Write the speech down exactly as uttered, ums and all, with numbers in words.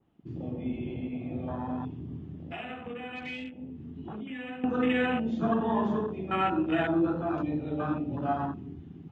সর্বশক্তিমান